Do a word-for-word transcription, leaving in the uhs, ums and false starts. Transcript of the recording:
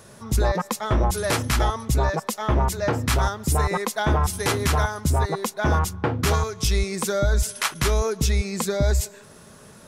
blessed, I'm blessed, I'm blessed, I'm blessed, I'm saved, I'm saved, I'm saved, I'm go Jesus, go Jesus.